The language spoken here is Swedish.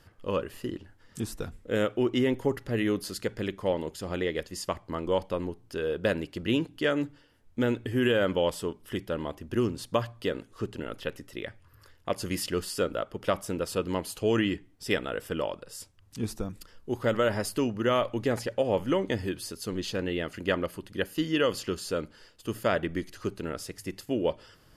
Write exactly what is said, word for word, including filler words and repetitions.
örfil. Just det. Och i en kort period så ska Pelikan också ha legat vid Svartmangatan mot Bennikebrinken. Men hur det än var så flyttade man till Brunnsbacken sjuttonhundratrettiotre. Alltså vid Slussen där, på platsen där Södermalmstorg senare förlades. Just det. Och själva det här stora och ganska avlånga huset som vi känner igen från gamla fotografier av Slussen stod färdigbyggt sjuttonhundrasextiotvå.